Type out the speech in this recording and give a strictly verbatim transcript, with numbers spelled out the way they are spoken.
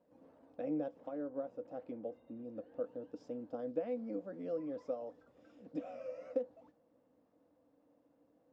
Dang, that fire breath attacking both me and the partner at the same time. Dang you for healing yourself.